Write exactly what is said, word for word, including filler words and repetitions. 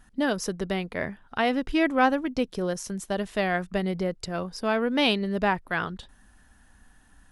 "No," said the banker. "I have appeared rather ridiculous since that affair of Benedetto, so I remain in the background."